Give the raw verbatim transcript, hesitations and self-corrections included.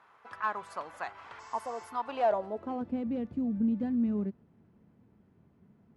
კარუსელზე. ასევე ცნობილია, რომ მოქალაქეები ერთი უბნიდან მეორე